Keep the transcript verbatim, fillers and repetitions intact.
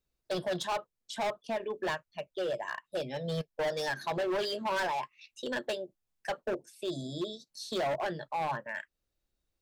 เป็นคนชอบชอบแค่รูปลักษณ์แพ็กเกจอะเห็นมันมีตัวหนึ่งอะเขาไม่รู้ยี่ห้ออะไรอะที่มันเป็นกระปุกสีเขียวอ่อนๆอะ